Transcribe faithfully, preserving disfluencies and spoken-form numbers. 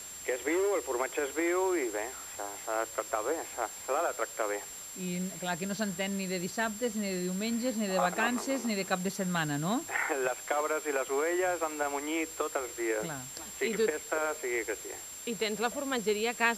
Que és viu, el formatge és viu i bé, s'ha de tractar bé, s'ha de tractar bé. I clar, aquí no s'entén ni de dissabtes, ni de diumenges, ni de vacances, ni de cap de setmana, no? Les cabres i les ovelles han de munyir tots els dies, sigui festa, sigui que sigui. I tens la formatgeria a casa?